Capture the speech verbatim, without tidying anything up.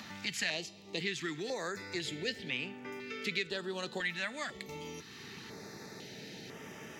It says that his reward is with me to give to everyone according to their work.